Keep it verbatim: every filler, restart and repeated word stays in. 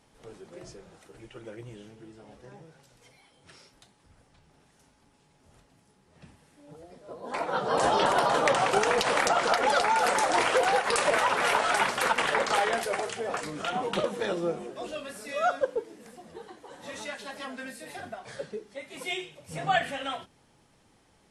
L'étoile d'araignée, j'ai jamais vu les inventaires. Bonjour monsieur. Je cherche la ferme de monsieur Fernand. C'est ici, c'est moi le Fernand.